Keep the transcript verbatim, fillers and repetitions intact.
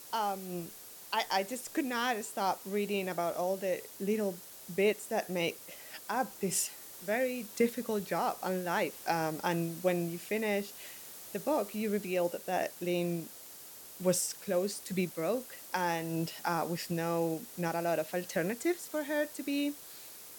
um, I, I just could not stop reading about all the little bits that make up this very difficult job on life. Um, and when you finish the book, you reveal that, that Lynn was close to be broke and uh, with no, not a lot of alternatives for her to be